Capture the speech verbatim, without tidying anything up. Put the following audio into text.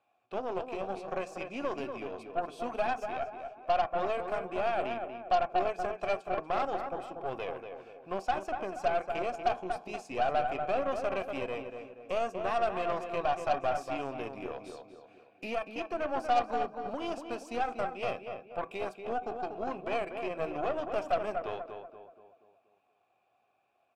Todo lo que hemos recibido de Dios por su gracia, para poder cambiar y para poder ser transformados por su poder, nos hace pensar que esta justicia a la que Pedro se refiere es nada menos que la salvación de Dios. Y aquí tenemos algo muy especial también, porque es poco común ver que en el Nuevo Testamento